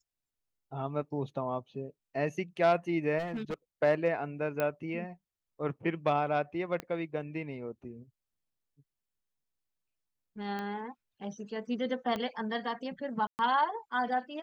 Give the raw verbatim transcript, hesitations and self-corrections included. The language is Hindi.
हाँ मैं पूछता हूँ आपसे। ऐसी क्या चीज है जो पहले अंदर जाती है और फिर बाहर आती है बट कभी गंदी नहीं होती है? मैं ऐसी क्या चीज है जो पहले अंदर जाती है फिर बाहर आ जाती है?